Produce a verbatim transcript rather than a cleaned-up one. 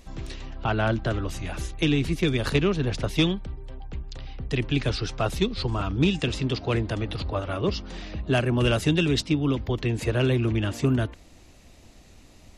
a la alta velocidad. El edificio de viajeros de la estación triplica su espacio, suma mil trescientos cuarenta metros cuadrados. La remodelación del vestíbulo potenciará la iluminación natural